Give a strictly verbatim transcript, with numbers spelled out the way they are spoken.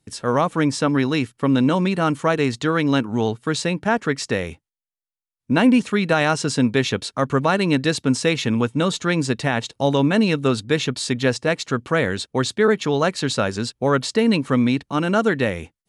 It's her offering some relief from the no meat on Fridays during Lent rule for Saint Patrick's Day. ninety-three diocesan bishops are providing a dispensation with no strings attached, although many of those bishops suggest extra prayers or spiritual exercises or abstaining from meat on another day.